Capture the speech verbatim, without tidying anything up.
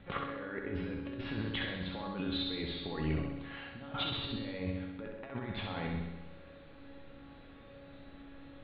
Prayer is a, this is a transformative space for you. Not just today, but every time